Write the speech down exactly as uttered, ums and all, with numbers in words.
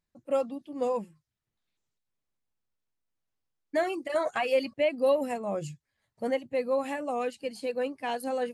o produto novo. Não, então, aí ele pegou o relógio. Quando ele pegou o relógio, que ele chegou em casa, o relógio